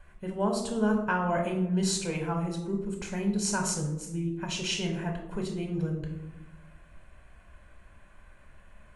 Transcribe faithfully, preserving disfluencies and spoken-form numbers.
It was to that hour a mystery how his group of trained assassins, the Hashishin, had quitted England.